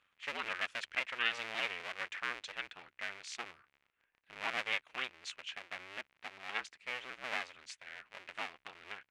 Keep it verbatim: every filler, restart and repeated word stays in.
Philadelphia's patronizing lady would return to Hintock during the summer, and one of the acquaintance which had been nipped on the last occasion of her residence there would develop on the next.